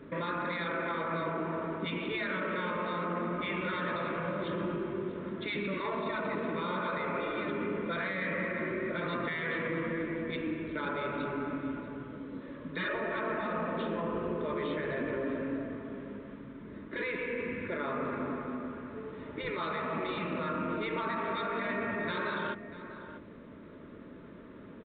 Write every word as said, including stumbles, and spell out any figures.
Patriarchatom i hierachatom in našem vkusu, či sú nosiaci stváraný mír pre ravnotežnú i tradíciu. Demokratná družstvo to više ne treba. Krist hrabi. Ima li smisla, ima li svrhe da naš